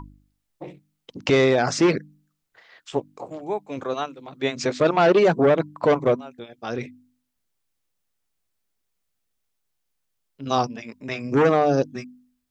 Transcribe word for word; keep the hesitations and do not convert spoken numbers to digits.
que así fu- jugó con Ronaldo más bien. Se fue al Madrid a jugar con Ronaldo en el Madrid. No, ni- ninguno,